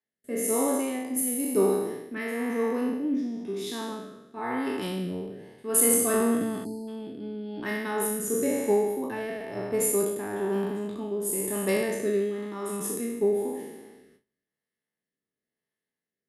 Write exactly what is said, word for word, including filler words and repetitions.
Pessoas e é servidor, mas é um jogo em conjunto, chama Party Animal. Você escolhe um, um, um animalzinho super fofo, aí a pessoa que tá jogando junto com você também vai escolher um animalzinho super fofo.